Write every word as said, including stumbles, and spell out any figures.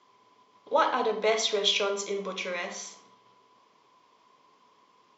What Are The Best restaurants in Bucharest